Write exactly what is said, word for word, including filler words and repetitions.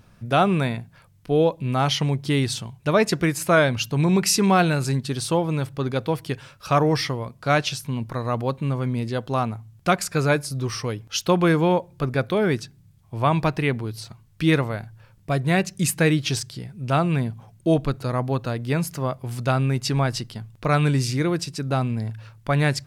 данные по нашему кейсу. Давайте представим, что мы максимально заинтересованы в подготовке хорошего, качественно проработанного медиаплана. Так сказать, с душой. Чтобы его подготовить, вам потребуется: первое. Поднять исторические данные опыта работы агентства в данной тематике. Проанализировать эти данные, понять,